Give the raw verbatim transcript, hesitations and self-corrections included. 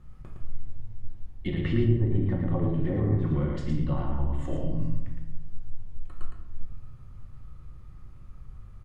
It appears that he composed various works in dialogue form.